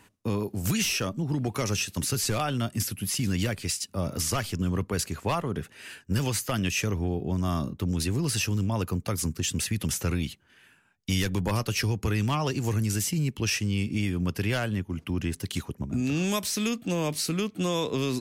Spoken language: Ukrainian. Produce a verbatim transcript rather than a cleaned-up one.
вища, ну, грубо кажучи, там, соціальна, інституційна якість західноєвропейських варварів, не в останню чергу вона тому з'явилася, що вони мали контакт з античним світом старий. І якби багато чого переймали і в організаційній площині, і в матеріальній культурі, і в таких от моментах. Абсолютно, абсолютно.